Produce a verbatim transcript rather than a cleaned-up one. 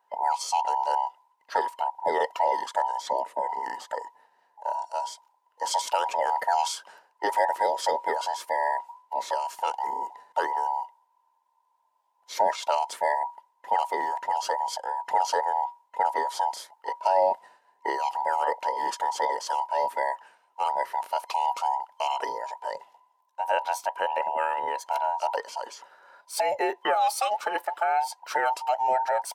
Orsakingen krävde elektroniska resursförluster. As a schedule in place, if it feels so business for us affecting dating. Source stats for twenty-five, twenty-seven, twenty-seven, twenty-five cents a pound. You can bring it up to Eastern Sales and pay for anywhere from fifteen to eighty years a day. That just depending where he is at a base size. So, it, yeah, some traffickers try to get more drugs